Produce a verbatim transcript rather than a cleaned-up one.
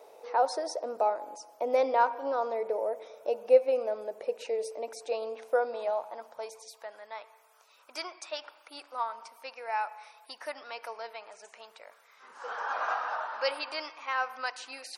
houses and barns, and then knocking on their door and giving them the pictures in exchange for a meal and a place to spend the night. It didn't take Pete long to figure out he couldn't make a living as a painter. But he didn't have much use